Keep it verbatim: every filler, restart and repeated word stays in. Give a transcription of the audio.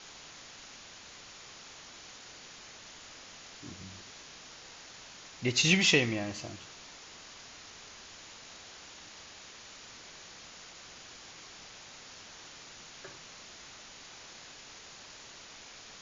Geçici bir şey mi yani sence?